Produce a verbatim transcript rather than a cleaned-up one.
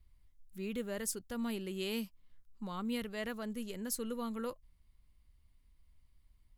வீடு வேற சுத்தமா இல்லையே, மாமியார் வேற வந்து என்ன சொல்லுவாங்களோ?